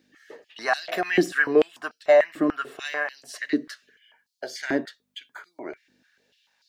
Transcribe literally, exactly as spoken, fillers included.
The alchemist removed the pan from the fire and set it aside to cool.